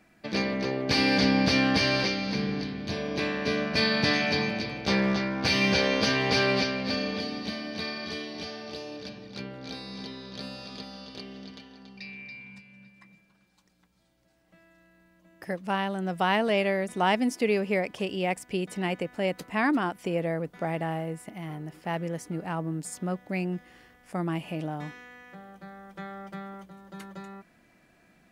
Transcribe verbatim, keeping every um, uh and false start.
Kurt Vile and the Violators, live in studio here at K E X P tonight. They play at the Paramount Theater with Bright Eyes and the fabulous new album, Smoke Ring for My Halo.